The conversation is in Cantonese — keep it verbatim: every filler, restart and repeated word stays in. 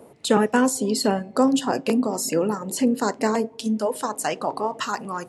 在巴士上，剛才經過小欖青發街，見到發仔哥哥拍外景